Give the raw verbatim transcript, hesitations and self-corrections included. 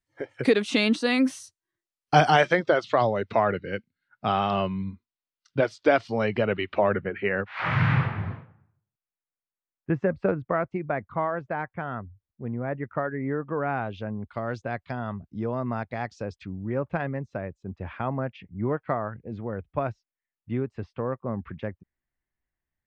could have changed things? I, I think that's probably part of it. Um, that's definitely going to be part of it here. This episode is brought to you by Cars dot com. When you add your car to your garage on Cars dot com, you'll unlock access to real-time insights into how much your car is worth. Plus, view its historical and projected